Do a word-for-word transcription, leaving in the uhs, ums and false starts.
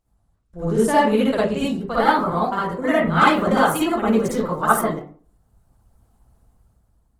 புதுசா வீடு கட்டி இப்பதான் வரும், அதுக்குள்ள நாய் வந்து அசிங்கம் பண்ணி வச்சிருக்க வாசல்ல.